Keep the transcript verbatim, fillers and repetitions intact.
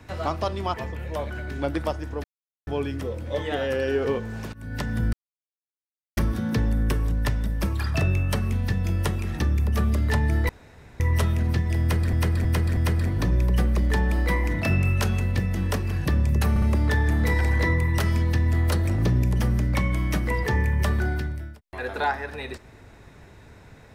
Nonton nih masuk vlog nanti pas di Probolinggo. Oke, okay, iya. Yuk. Hari terakhir nih di